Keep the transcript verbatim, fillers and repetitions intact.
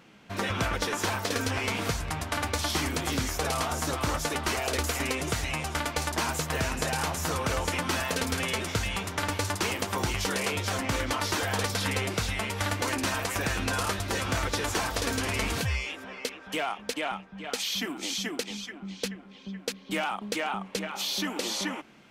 And I just have to leave. Shooting stars across the galaxy. I stand out, so don't be mad at me. Infiltrate, I'm with my strategy. When I turn up, then I just have to leave. Yeah, yeah, yeah. Shoot, shoot, shoot. Yeah, yeah, yeah. Shoot, shoot.